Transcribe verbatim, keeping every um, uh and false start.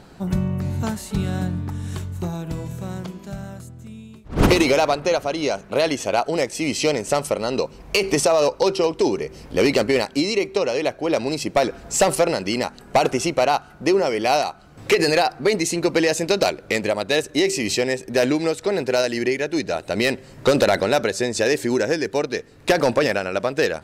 Erika La Pantera Farías realizará una exhibición en San Fernando este sábado ocho de octubre. La bicampeona y directora de la Escuela Municipal San Fernandina participará de una velada que tendrá veinticinco peleas en total, entre amateurs y exhibiciones de alumnos con entrada libre y gratuita. También contará con la presencia de figuras del deporte que acompañarán a la Pantera.